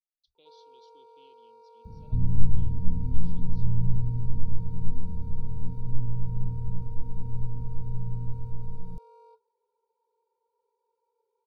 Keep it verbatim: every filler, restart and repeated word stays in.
Spesso le sue ferie in Svizzera compiendo ascensioni.